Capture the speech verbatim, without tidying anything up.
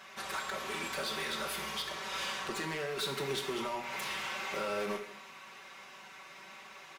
Takav velika zvezda filmska. Potem je, sem tukaj spoznal uh,